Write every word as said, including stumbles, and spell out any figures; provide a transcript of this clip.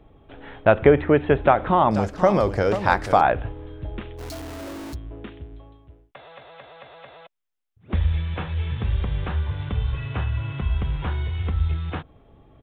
That's go to assist dot com with promo code hack five.